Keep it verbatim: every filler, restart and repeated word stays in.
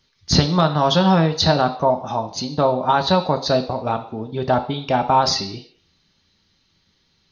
請問我想去赤鱲角航展道亞洲國際博覽館要搭邊架巴士